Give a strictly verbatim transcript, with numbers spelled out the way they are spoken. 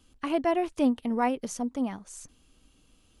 I had better think and write of something else.